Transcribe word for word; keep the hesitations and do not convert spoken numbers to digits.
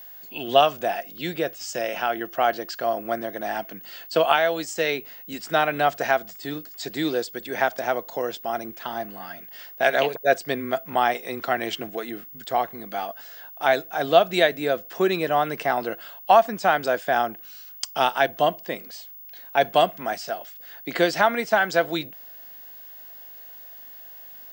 Love that. You get to say how your projects go and when they're going to happen. So I always say it's not enough to have a to-do, to-do list, but you have to have a corresponding timeline. That yeah. That's been my incarnation of what you're talking about. I, I love the idea of putting it on the calendar. Oftentimes I found uh, I bump things. I bump myself because how many times have we